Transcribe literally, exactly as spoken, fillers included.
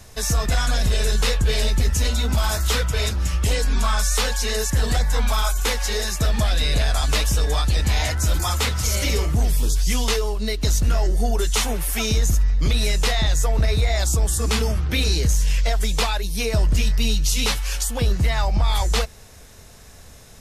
So down I hit a dipping, continue my dripping, hitting my switches, collecting my bitches, the money that I make so I can add to my riches. Still ruthless, you little niggas know who the truth is. Me and Daz on they ass on some new biz. Everybody yell D B G, swing down my way.